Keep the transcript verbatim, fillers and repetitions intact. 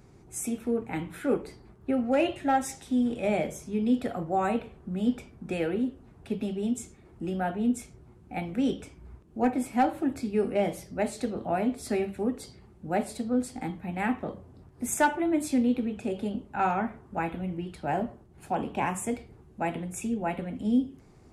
seafood and fruit. Your weight loss key is you need to avoid meat, dairy, kidney beans, lima beans, and wheat. What is helpful to you is vegetable oil, soya foods, vegetables, and pineapple. The supplements you need to be taking are vitamin B twelve, folic acid, vitamin C, vitamin E,